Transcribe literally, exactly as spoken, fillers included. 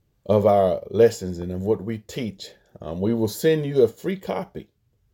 of our lessons and of what we teach, um, we will send you a free copy